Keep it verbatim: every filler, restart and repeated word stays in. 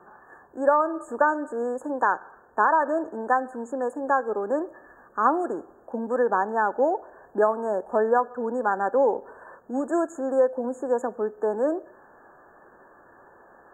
이런 주관주의 생각, 나라는 인간 중심의 생각으로는 아무리 공부를 많이 하고 명예, 권력, 돈이 많아도 우주 진리의 공식에서 볼 때는